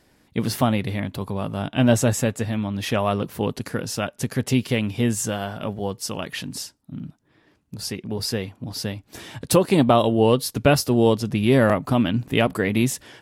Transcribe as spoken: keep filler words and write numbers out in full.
it was funny to hear him talk about that. And as I said to him on the show, I look forward to criti- to critiquing his uh, award selections. And we'll see, we'll see, we'll see. Talking about awards, the best awards of the year are upcoming, the Upgradies.